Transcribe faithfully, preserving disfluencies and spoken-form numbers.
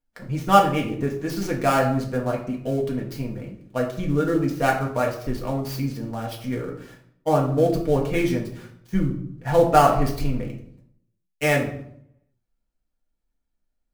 he's not an idiot. This this is a guy who's been like the ultimate teammate. Like he literally sacrificed his own season last year on multiple occasions to help out his teammate. And